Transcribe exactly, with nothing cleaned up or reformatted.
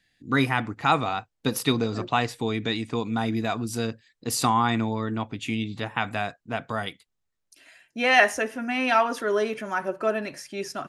rehab, recover, but still there was a place for you, but you thought maybe that was a, a sign or an opportunity to have that that break. Yeah, so for me, I was relieved. I'm like, I've got an excuse not